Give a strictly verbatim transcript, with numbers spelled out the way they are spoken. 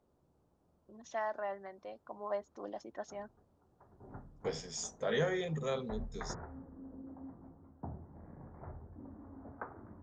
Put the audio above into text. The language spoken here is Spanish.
No sé realmente cómo ves tú la situación. Pues estaría bien realmente.